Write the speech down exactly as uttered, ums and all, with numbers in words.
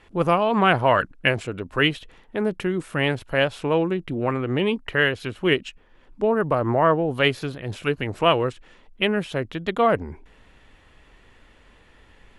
"With all my heart," answered the priest, and the two friends passed slowly to one of the many terraces which, bordered by marble vases and sleeping flowers, intersected the garden.